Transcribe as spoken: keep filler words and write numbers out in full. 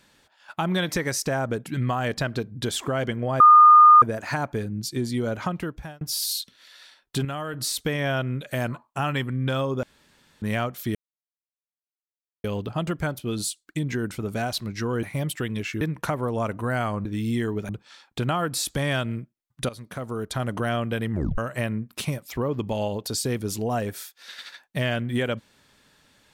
I'm going to take a stab at my attempt at describing why that happens. Is you had Hunter Pence, Denard Span, and I don't even know that in the outfield. Hunter Pence was injured for the vast majority of the hamstring issue. Didn't cover a lot of ground the year with Denard Span. Doesn't cover a ton of ground anymore and can't throw the ball to save his life. And you had a